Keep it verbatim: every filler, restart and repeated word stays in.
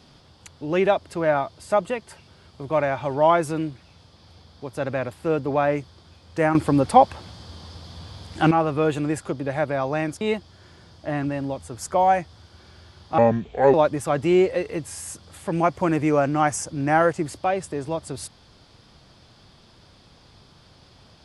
lead up to our subject. We've got our horizon, what's that, about a third the way down from the top. Another version of this could be to have our landscape here and then lots of sky. Um, I like this idea. It's, from my point of view, a nice narrative space. There's lots of